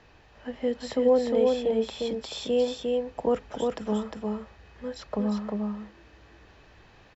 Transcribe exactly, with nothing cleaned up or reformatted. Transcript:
авиационная семьдесят семь корпус два москва